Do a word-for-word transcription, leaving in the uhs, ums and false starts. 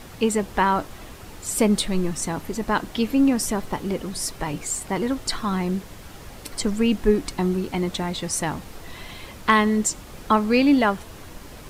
is about centering yourself. It's about giving yourself that little space, that little time to reboot and re-energize yourself. And I really love